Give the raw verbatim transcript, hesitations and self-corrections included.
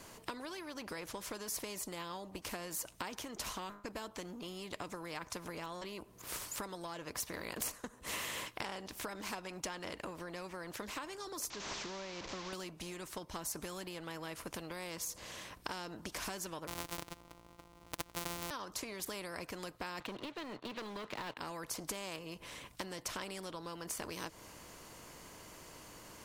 I'm really, really grateful for this phase now because I can talk about the need of a reactive reality from a lot of experience and from having done it over and over and from having almost destroyed a really beautiful possibility in my life with Andres um, because of all the... Now, two years later, I can look back and even even look at our today and the tiny little moments that we have.